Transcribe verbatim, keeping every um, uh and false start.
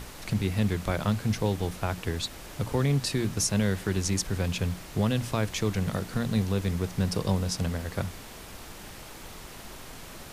can be hindered by uncontrollable factors. According to the Center for Disease Prevention, one in five children are currently living with mental illness in America.